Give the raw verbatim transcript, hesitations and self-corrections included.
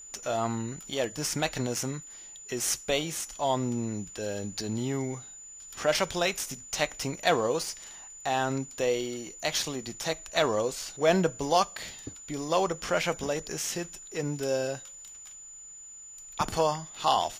um, yeah, this mechanism is based on the, the new pressure plates detecting arrows, and they actually detect arrows when the block below the pressure plate is hit in the upper half.